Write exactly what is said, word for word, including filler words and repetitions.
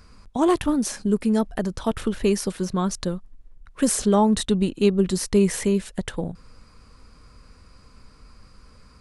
All at once, looking up at the thoughtful face of his master, Chris longed to be able to stay safe at home.